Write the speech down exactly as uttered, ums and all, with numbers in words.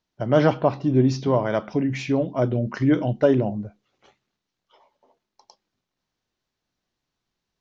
La majeure partie de l'histoire et la production a donc lieu en Thaïlande.